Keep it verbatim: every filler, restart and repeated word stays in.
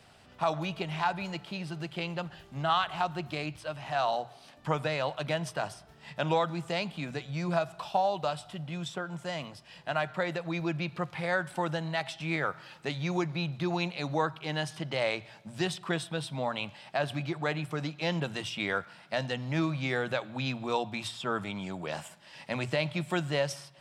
How we can, having the keys of the kingdom, not have the gates of hell prevail against us. And Lord, we thank you that you have called us to do certain things. And I pray that we would be prepared for the next year, that you would be doing a work in us today, this Christmas morning, as we get ready for the end of this year and the new year that we will be serving you with. And we thank you for this.